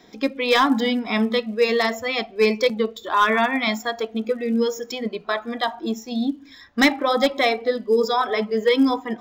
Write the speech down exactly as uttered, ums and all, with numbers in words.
Okay, Priya doing M Tech V L S I at Vailtech Doctor R R and S R Technical University, the Department of E C E. My project title goes on like designing of an